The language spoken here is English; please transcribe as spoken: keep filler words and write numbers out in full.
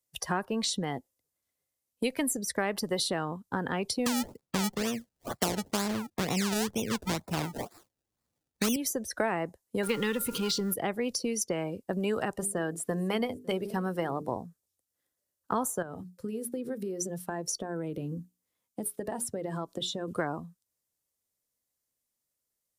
Talking Schmidt. You can subscribe to the show on iTunes, Anchor, Spotify, or anywhere you get your podcasts. When you subscribe, you'll get notifications every Tuesday of new episodes the minute they become available. Also, please leave reviews and a five-star rating. It's the best way to help the show grow.